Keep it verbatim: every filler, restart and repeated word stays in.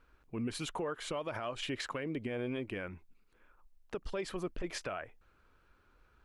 When Missus Cork saw the house, she exclaimed again and again, "The place was a pigsty."